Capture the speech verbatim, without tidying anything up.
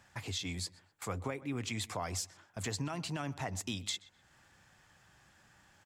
Hacker shoes for a greatly reduced price of just ninety-nine pence each.